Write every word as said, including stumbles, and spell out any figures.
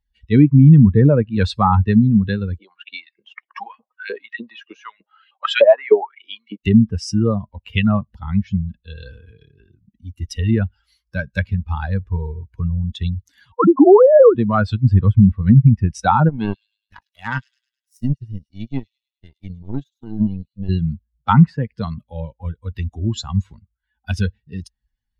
Det er jo ikke mine modeller, der giver svar. Det er mine modeller, der giver måske en struktur øh, i den diskussion. Og så er det jo egentlig dem, der sidder og kender branchen øh, i detaljer, der, der kan pege på, på nogle ting. Og det gode er jo, det var sådan set også min forventning til at starte med, der er simpelthen ikke en modstridning mellem banksektoren og, og, og den gode samfund. Altså,